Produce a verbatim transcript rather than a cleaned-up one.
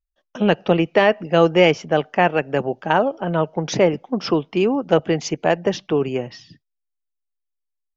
En l'actualitat gaudeix del càrrec de vocal en el Consell Consultiu del Principat d'Astúries.